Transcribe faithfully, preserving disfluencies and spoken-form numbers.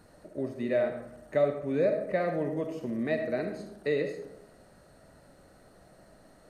us dirà que el poder que ha volgut sotmetre'ns és